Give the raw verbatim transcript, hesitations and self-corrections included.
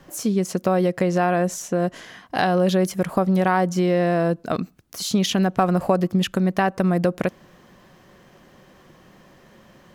Це той, який зараз лежить в Верховній Раді, точніше, напевно, ходить між комітетами і допрацює.